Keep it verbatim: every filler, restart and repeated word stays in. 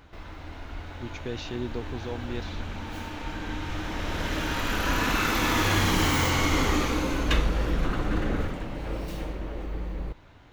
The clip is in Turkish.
üç, beş, yedi, dokuz, on bir.